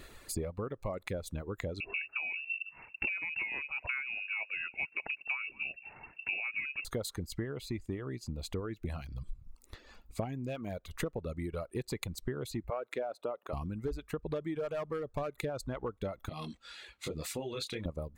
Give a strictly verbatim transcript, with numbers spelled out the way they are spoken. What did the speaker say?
The Alberta Podcast Network has discuss conspiracy theories and the stories behind them. Find them at w w w dot its a conspiracy podcast dot com and visit w w w dot alberta podcast network dot com for the full listing of Alberta